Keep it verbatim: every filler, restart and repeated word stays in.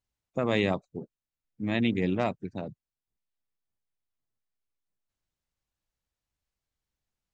पता भाई आपको, मैं नहीं खेल रहा आपके साथ।